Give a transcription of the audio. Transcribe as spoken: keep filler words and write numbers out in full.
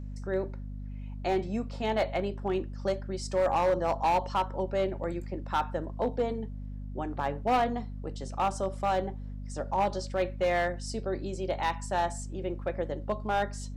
group, and you can at any point click restore all and they'll all pop open, or you can pop them open one by one, which is also fun because they're all just right there, super easy to access, even quicker than bookmarks.